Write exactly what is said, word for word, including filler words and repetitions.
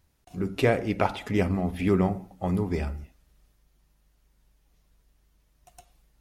Le cas est particulièrement violent en Auvergne.